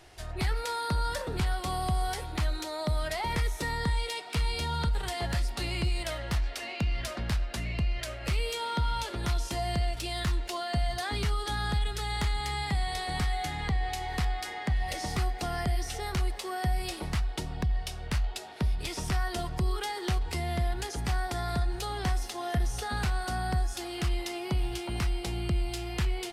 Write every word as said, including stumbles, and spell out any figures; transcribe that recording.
Mi amor, mi amor, mi amor, eres el aire que yo respiro. Y yo no sé quién pueda ayudarme. Eso parece muy cuey, y esa locura es lo que me está dando las fuerzas.